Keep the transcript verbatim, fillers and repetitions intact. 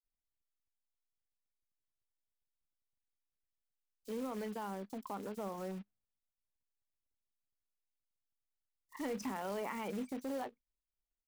Đúng rồi, bây giờ không còn nữa rồi. Trời ơi, ai lại đi xe chất lượng.